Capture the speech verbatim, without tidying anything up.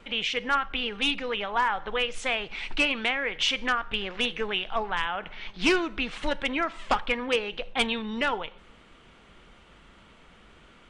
should not be legally allowed, the way, say, gay marriage should not be legally allowed, you'd be flipping your fucking wig, and you know it.